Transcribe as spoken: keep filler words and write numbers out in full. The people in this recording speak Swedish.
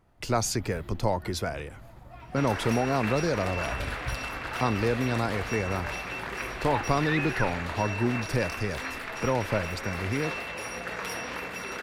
Klassiker på tak i Sverige, men också i många andra delar av världen. Anledningarna är flera. Takpannor i betong har god täthet, bra färgbeständighet